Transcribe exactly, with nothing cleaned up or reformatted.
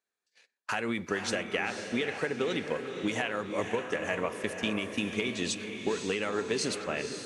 How do we bridge that gap? We had a credibility book. We had our, our book that had about fifteen, eighteen pages where it laid out our business plan.